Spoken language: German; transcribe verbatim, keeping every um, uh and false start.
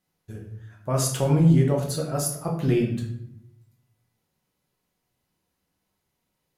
was Tommy jedoch zuerst ablehnt.